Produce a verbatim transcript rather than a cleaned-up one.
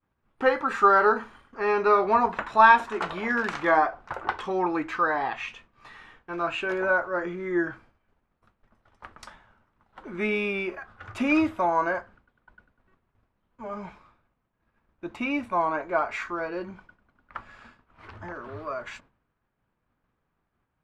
paper shredder, and uh, one of the plastic gears got totally trashed. And I'll show you that right here. The teeth on it, well, the teeth on it got shredded. Here, we'll actually